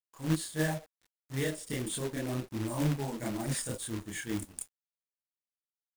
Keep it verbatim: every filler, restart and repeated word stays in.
Kunstwerk wird dem sogenannten Naumburger Meister zugeschrieben.